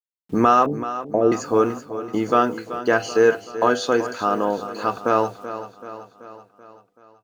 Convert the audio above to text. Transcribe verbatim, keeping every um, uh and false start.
Mam oedd hwn, ifanc, gellir, oesoedd canol, capel.